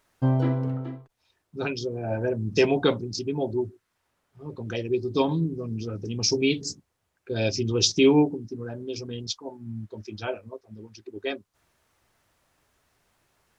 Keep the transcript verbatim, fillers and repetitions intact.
doncs a veure, em temo que en principi molt dur. Com gairebé tothom, doncs tenim assumit que fins l'estiu continuarem més o menys com fins ara, tant de bo ens equivoquem.